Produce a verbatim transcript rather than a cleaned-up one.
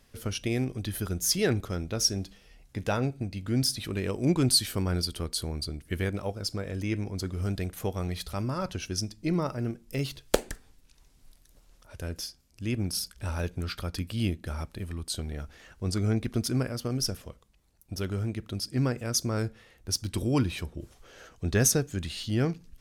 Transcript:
verstehen und differenzieren können, das sind Gedanken, die günstig oder eher ungünstig für meine Situation sind. Wir werden auch erstmal erleben, unser Gehirn denkt vorrangig dramatisch. Wir sind immer einem echt, hat als lebenserhaltende Strategie gehabt, evolutionär. Unser Gehirn gibt uns immer erstmal Misserfolg. Unser Gehirn gibt uns immer erstmal das Bedrohliche hoch. Und deshalb würde ich hier